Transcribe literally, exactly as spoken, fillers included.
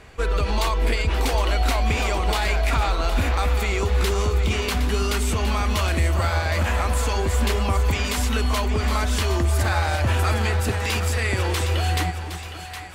With the mark pink corner, call me a white collar. I feel good, get good, so my money right. I'm so smooth, my feet slip out with my shoes tied. I'm into details.